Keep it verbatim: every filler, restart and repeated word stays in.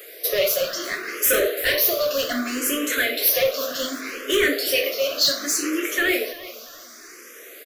Nice idea. So, absolutely amazing time to start looking and to take advantage of this unique time.